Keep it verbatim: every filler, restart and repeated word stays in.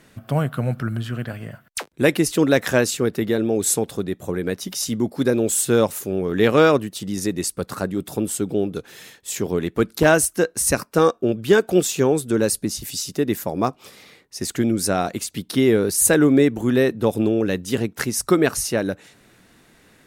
temps et comment on peut le mesurer derrière. La question de la création est également au centre des problématiques. Si beaucoup d'annonceurs font l'erreur d'utiliser des spots radio trente secondes sur les podcasts, certains ont bien conscience de la spécificité des formats. C'est ce que nous a expliqué Salomé Brulet-Dornon, la directrice commerciale